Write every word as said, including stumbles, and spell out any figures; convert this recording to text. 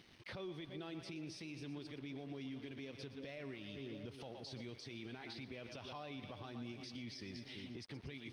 COVID nineteen season was going to be one where you were going to be able to bury the faults of your team and actually be able to hide behind the excuses is completely